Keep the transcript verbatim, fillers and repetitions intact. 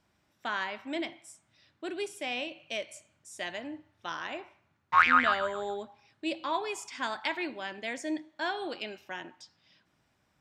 five minutes. Would we say it's seven five? No. We always tell everyone there's an O in front.